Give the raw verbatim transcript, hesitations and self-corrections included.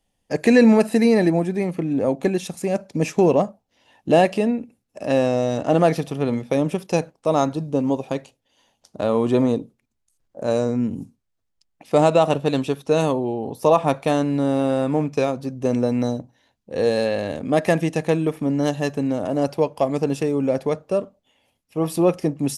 كل الممثلين اللي موجودين في ال... او كل الشخصيات مشهورة، لكن آه انا ما قد شفت الفيلم، فيوم شفته طلع جدا مضحك آه وجميل. آم، فهذا آخر فيلم شفته، وصراحة كان آه ممتع جدا، لأنه آه ما كان في تكلف من ناحية أن أنا أتوقع مثلا شيء ولا أتوتر، في نفس الوقت كنت